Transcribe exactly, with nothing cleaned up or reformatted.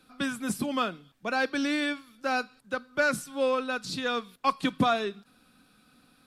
businesswoman, but I believe that the best role that she have occupied